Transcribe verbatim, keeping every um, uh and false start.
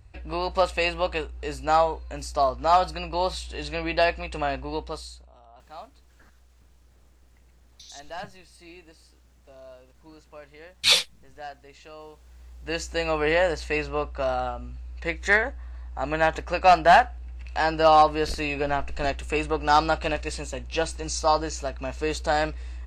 Google Plus Facebook is, is now installed. Now it's gonna go. It's gonna redirect me to my Google Plus uh, account. And as you see, this the, the coolest part here is that they show this thing over here, this Facebook um, picture. I'm gonna have to click on that, and uh, obviously you're gonna have to connect to Facebook. Now I'm not connected since I just installed this, like my first time